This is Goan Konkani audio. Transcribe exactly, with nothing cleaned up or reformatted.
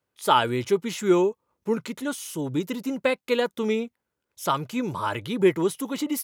च्यावेच्यो पिशव्यो, पूण कितल्यो सोबीत रितीन पॅक केल्यात तुमी. सामकी म्हारगी भेटवस्तू कशी दिसता.